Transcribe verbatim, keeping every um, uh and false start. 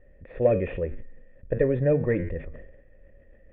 sluggishly, but there was no great difference.